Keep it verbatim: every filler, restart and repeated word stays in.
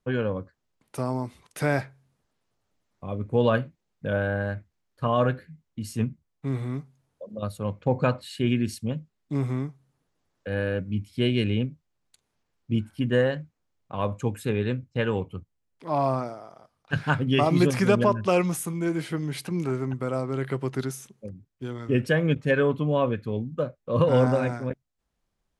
Ona göre bak. Tamam. T. Abi kolay. Ee, Tarık isim. Hı hı. Ondan sonra Tokat şehir ismi. Hı hı. Ee, bitkiye geleyim. Bitki de abi çok severim. Tereotu. Aa, ben Geçmiş bitkide olsun yani. patlar mısın diye düşünmüştüm dedim. Berabere kapatırız. Yemedim. Geçen gün tereotu muhabbeti oldu da oradan Ha, aklıma.